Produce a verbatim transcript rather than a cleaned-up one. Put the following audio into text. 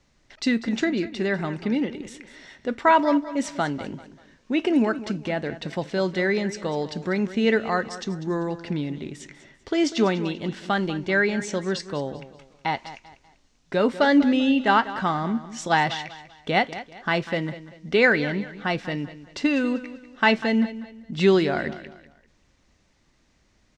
to contribute to their home communities. The problem is funding. We can work together to fulfill Darien's goal to bring theater arts to rural communities. Please join me in funding Darien Silver's goal at gofundme.com slash get hyphen Darien hyphen two hyphen Juilliard.